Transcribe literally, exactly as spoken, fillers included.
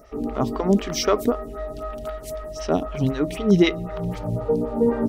Alors comment tu le chopes? Ça, j'en ai aucune idée.